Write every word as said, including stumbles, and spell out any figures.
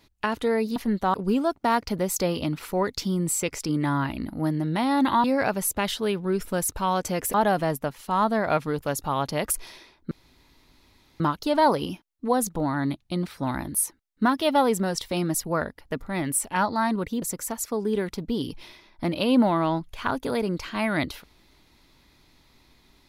After a year of thought, we look back to this day in fourteen sixty-nine, when the man on the of especially ruthless politics, thought of as the father of ruthless politics, Machiavelli, was born in Florence. Machiavelli's most famous work, The Prince, outlined what he was a successful leader to be, an amoral, calculating tyrant